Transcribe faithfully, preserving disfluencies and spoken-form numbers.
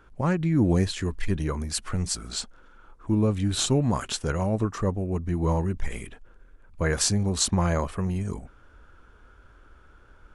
Why do you waste your pity on these princes, who love you so much that all their trouble would be well repaid by a single smile from you?